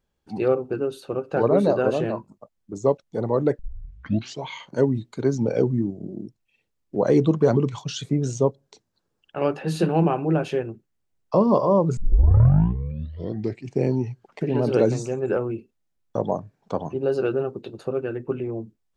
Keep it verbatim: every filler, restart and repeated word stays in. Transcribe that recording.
اختيار وكده، بس اتفرجت على الجزء ورانا ده ورانا عشان. بالظبط، انا بقول لك دور صح قوي، كاريزما قوي و... واي دور بيعمله بيخش فيه بالظبط. اه، تحس ان هو معمول عشانه. اه اه بالظبط. عندك ايه تاني؟ الفيل كريم عبد الازرق كان العزيز. جامد قوي. طبعا طبعا. الفيل الازرق ده انا كنت بتفرج عليه كل يوم.